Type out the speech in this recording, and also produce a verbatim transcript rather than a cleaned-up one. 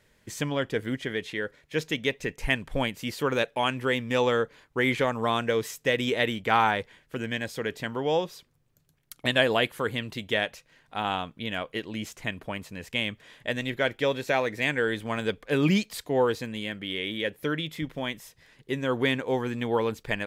similar to Vucevic here, just to get to ten points. He's sort of that Andre Miller, Rajon Rondo, steady Eddie guy for the Minnesota Timberwolves. And I like for him to get, um, you know, at least ten points in this game. And then you've got Gilgeous-Alexander, who's one of the elite scorers in the N B A. He had thirty-two points in their win over the New Orleans